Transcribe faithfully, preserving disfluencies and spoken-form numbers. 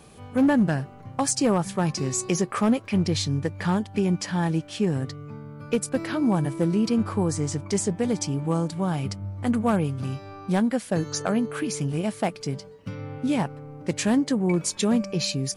Remember, osteoarthritis is a chronic condition that can't be entirely cured. It's become one of the leading causes of disability worldwide, and worryingly, younger folks are increasingly affected. Yep, the trend towards joint issues